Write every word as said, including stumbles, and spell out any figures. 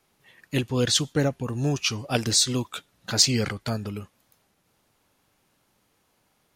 El poder supera por mucho al de Slug, casi derrotándolo.